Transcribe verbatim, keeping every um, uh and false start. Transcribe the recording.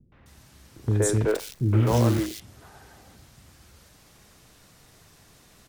zählte Jean Ali.